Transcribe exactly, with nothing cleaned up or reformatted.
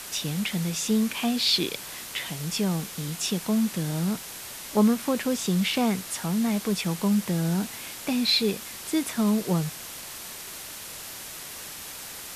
虔诚的心开始成就一切功德。我们付出行善，从来不求功德，但是自从我